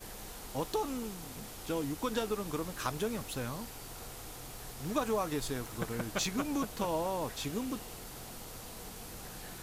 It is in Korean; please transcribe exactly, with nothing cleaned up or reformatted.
어떤 저 유권자들은 그러면 감정이 없어요. 누가 좋아하겠어요 그거를. 지금부터 지금부터